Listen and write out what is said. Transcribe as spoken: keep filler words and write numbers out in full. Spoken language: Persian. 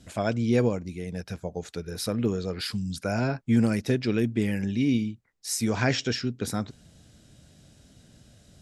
فقط یه بار دیگه این اتفاق افتاده. سال دو هزار و شانزده یونایتد جلوی برنلی سی و هشت تا شوت به سمت